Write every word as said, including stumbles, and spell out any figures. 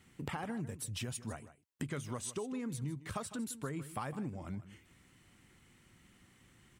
pattern that's just right. Because Rust-Oleum's new Custom Spray five in one